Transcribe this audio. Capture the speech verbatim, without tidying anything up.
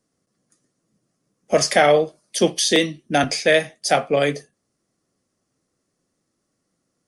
Porthcawl, twpsyn, nantlle, tabloid.